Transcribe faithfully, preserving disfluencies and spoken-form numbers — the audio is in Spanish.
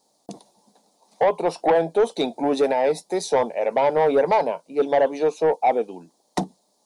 Otros cuentos que incluyen a este son Hermano y Hermana y El maravilloso Abedul.